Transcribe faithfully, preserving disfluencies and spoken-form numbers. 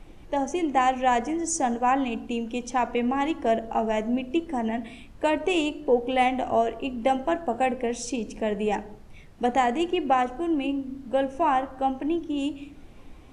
तहसीलदार राजेंद्र सनवाल ने टीम के छापेमारी कर अवैध मिट्टी खनन करते एक पोकलैंड और एक डंपर पकड़कर सीज कर दिया। बता दें कि बाजपुर में गल्फार कंपनी की